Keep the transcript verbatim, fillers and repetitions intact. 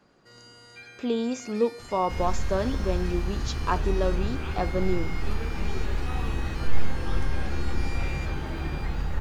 Please look for Boston when you reach Artillery Avenue.